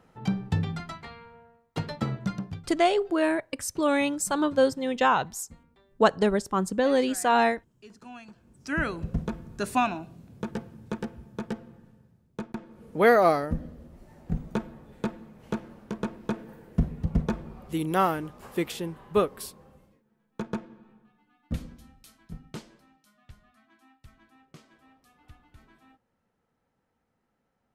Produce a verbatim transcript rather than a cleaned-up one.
Today, we're exploring some of those new jobs, what their responsibilities are. It's going through the funnel. Where are the non-fiction books?